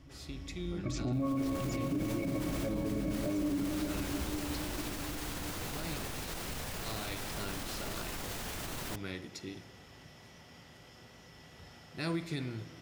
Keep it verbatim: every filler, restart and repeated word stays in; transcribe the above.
C two. I times sine omega t. Now we can